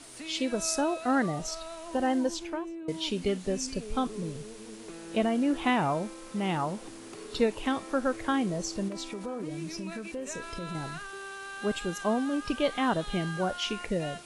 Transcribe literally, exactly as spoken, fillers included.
She was so earnest that I mistrusted she did this to pump me, and I knew how, now, to account for her kindness to Mister Williams in her visit to him, which was only to get out of him what she could.